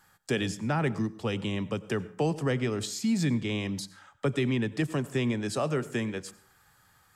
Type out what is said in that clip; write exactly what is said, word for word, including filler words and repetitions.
that is not a group play game, but they're both regular season games, but they mean a different thing in this other thing that's